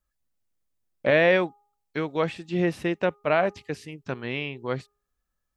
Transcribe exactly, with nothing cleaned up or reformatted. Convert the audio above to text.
É, eu, eu gosto de receita prática, assim, também. Gosto.